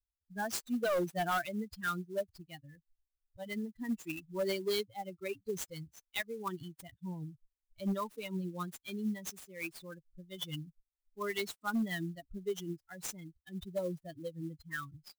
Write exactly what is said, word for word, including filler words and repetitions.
Thus do those that are in the towns live together. But in the country, where they live at a great distance, everyone eats at home, and no family wants any necessary sort of provision, for it is from them that provisions are sent unto those that live in the towns.